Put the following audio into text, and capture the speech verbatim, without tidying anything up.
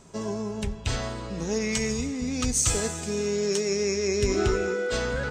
भई सके